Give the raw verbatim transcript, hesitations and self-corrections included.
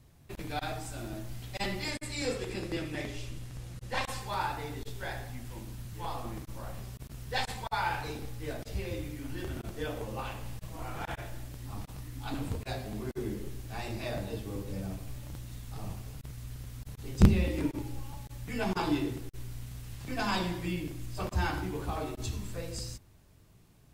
to God's Son. And this is the condemnation. That's why they distract you from following Christ. That's why they, they'll tell you you're living a devil life. All right. Uh, I don't forgot the word. I ain't having this wrote down. Uh, they tell you, you know how you, you know how you be. Sometimes people call you two-faced.